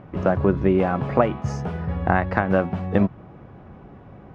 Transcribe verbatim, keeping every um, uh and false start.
like with the um, plates uh, kind of